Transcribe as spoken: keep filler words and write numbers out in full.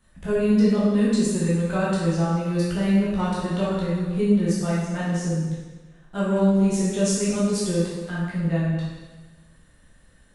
Napoleon did not notice that in regard to his army he was playing the part of a doctor who hinders by his medicine, a role Lisa justly understood and condemned.